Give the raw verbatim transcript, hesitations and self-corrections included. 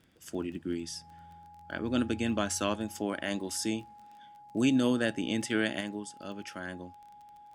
forty degrees. All right, we're going to begin by solving for angle C. We know that the interior angles of a triangle